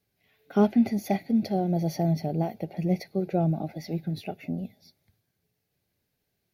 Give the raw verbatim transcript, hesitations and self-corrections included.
Carpenter's second term as a senator lacked the political drama of his Reconstruction years.